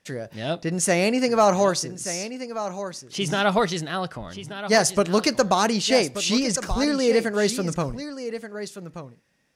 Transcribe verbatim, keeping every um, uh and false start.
Yep. Didn't say anything about horses. Didn't say anything about horses. She's not a horse. She's an alicorn. She's not a horse. Yes, but look at the body shape. She is clearly a different race from the pony. Clearly a different race from the pony.